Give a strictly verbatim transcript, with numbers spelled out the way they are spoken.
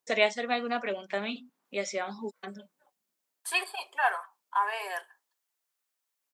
gustaría hacerme alguna pregunta a mí y así vamos jugando. Sí, sí, claro. A ver.